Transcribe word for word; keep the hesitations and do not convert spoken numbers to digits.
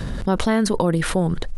My plans were already formed.